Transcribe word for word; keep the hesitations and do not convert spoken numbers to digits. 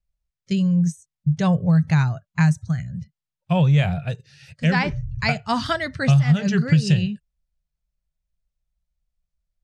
things don't work out as planned. Oh yeah. Because I, I, a hundred percent agree.